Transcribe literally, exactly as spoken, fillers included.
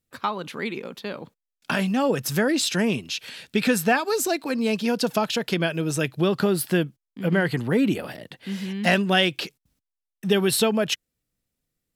college radio, too. I know. It's very strange because that was like when Yankee Hotel Foxtrot came out and it was like Wilco's the mm-hmm. American Radiohead. Mm-hmm. And like there was so much